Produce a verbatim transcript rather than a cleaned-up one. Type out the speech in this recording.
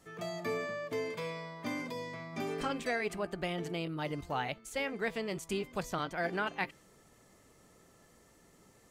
Contrary to what the band's name might imply, Sam Griffin and Steve Poissant are not actually